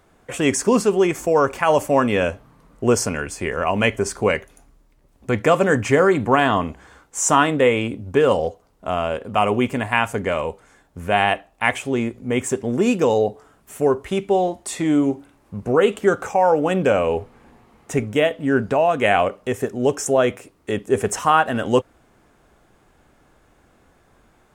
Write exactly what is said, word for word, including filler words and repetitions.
Actually, exclusively for California listeners here, I'll make this quick. But Governor Jerry Brown signed a bill uh, about a week and a half ago that actually makes it legal for people to break your car window to get your dog out if it looks like, it, if it's hot and it looks